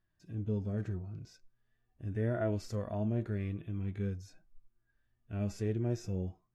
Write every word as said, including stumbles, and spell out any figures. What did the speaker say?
and build larger ones, and there I will store all my grain and my goods. And I will say to my soul,